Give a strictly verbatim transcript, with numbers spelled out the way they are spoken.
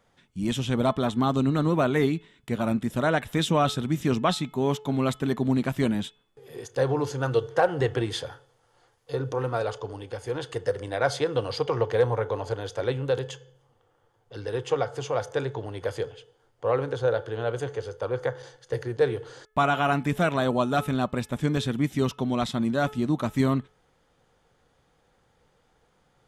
Y eso se verá plasmado en una nueva ley que garantizará el acceso a servicios básicos como las telecomunicaciones. Está evolucionando tan deprisa el problema de las comunicaciones que terminará siendo, nosotros lo queremos reconocer en esta ley, un derecho. El derecho al acceso a las telecomunicaciones. Probablemente sea de las primeras veces que se establezca este criterio. Para garantizar la igualdad en la prestación de servicios como la sanidad y educación,